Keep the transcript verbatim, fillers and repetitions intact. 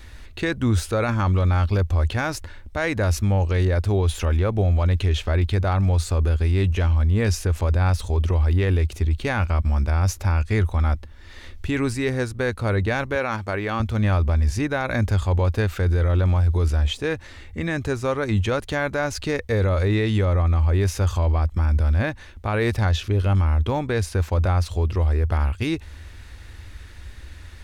که دوستدار حمل و نقل پاک است، بعید است موقعیت استرالیا به عنوان کشوری که در مسابقه جهانی استفاده از خودروهای الکتریکی عقب مانده است تغییر کند. پیروزی حزب کارگر به رهبری آنتونی آلبانیزی در انتخابات فدرال ماه گذشته این انتظار را ایجاد کرده است که ارائه یارانه‌های سخاوتمندانه برای تشویق مردم به استفاده از خودروهای برقی